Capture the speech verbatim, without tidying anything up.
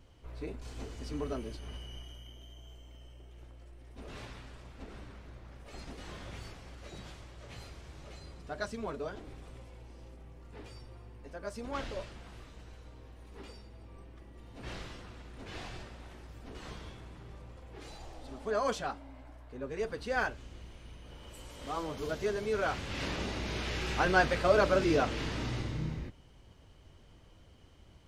¿Sí? Es importante eso. Está casi muerto, ¿eh? Está casi muerto. Se me fue la olla, que lo quería pechear. Vamos, tu castillo de mirra. Alma de pescadora perdida.